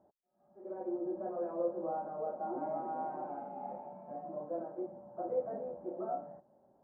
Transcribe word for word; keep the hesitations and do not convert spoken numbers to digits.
segera diwujudkan oleh Allah Subhanahu wa taala. Dan semoga nanti seperti tadi Iqbal